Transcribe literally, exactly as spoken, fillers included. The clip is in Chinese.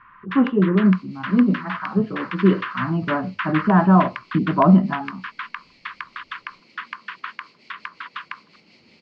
会是一个问题吗？因为警察查的时候不是也查那个他的驾照、你的保险单吗？